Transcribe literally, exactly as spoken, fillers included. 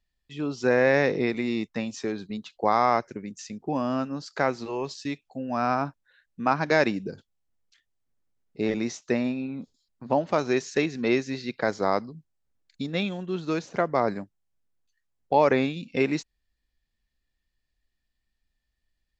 José, ele tem seus vinte e quatro, vinte e cinco anos, casou-se com a Margarida. Eles têm, vão fazer seis meses de casado e nenhum dos dois trabalham. Porém, eles